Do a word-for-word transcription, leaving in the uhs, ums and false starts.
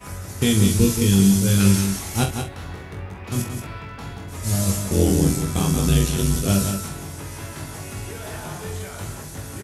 Any bookends and I, I, uh, forward combinations. That,